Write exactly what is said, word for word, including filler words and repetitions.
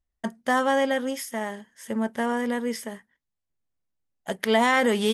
mataba de la risa, se mataba de la risa. Ah, claro, y